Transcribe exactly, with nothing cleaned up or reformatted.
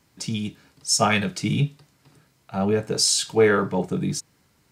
t sine of t. Uh, we have to square both of these.